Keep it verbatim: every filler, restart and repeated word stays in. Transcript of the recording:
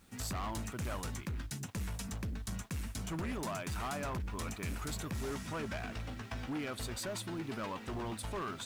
sound fidelity. To realize high output and crystal clear playback, we have successfully developed the world's first